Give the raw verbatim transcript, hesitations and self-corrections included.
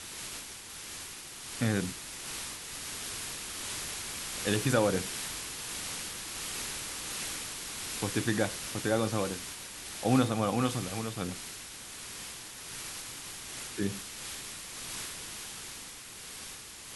Eh, elegí sabores. Justifica. Justifica con sabores. O uno solo, bueno, uno solo, uno solo. Sí.